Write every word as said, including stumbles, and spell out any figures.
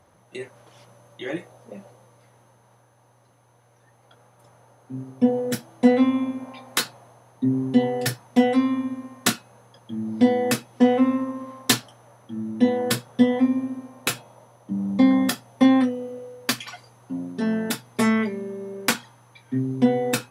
Yeah. You ready? Yeah.